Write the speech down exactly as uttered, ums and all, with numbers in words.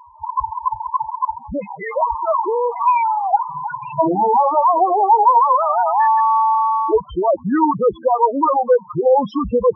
Looks like you just got a little bit closer to the